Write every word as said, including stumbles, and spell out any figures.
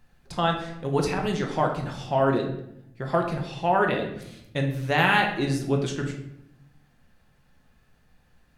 time. And what's happening is your heart can harden. Your heart can harden. And that is what the scripture